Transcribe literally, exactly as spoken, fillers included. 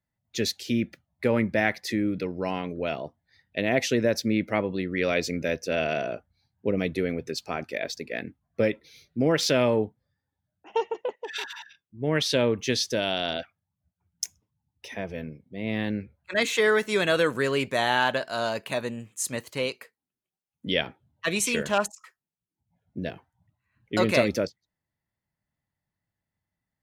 just keep going back to the wrong well. And actually, that's me probably realizing that, uh, what am I doing with this podcast again? But more so, more so just, uh, Kevin, man. Can I share with you another really bad uh, Kevin Smith take? Yeah. Have you seen sure. Tusk? No. You're okay. Gonna tell me Tusk?